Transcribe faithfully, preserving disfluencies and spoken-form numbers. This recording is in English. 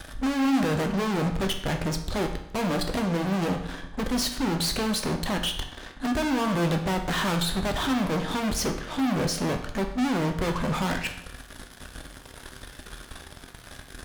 No wonder that William pushed back his plate almost every meal, with his food scarcely touched, and then wandered about the house with that hungry, homesick, homeless look that nearly broke her heart.